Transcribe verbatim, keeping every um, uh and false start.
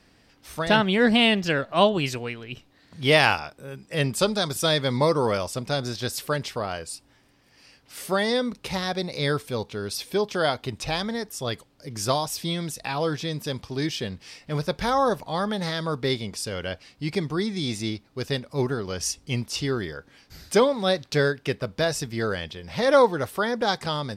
Fran- Tom, your hands are always oily. Yeah, and sometimes it's not even motor oil. Sometimes it's just French fries. Fram cabin air filters filter out contaminants like exhaust fumes, allergens, and pollution. And with the power of Arm and Hammer baking soda, you can breathe easy with an odorless interior. Don't let dirt get the best of your engine. Head over to fram dot com and